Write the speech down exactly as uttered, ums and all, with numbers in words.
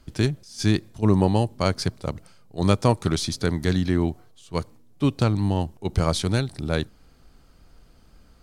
c'est pour le moment pas acceptable. On attend que le système Galileo soit totalement opérationnel. Là,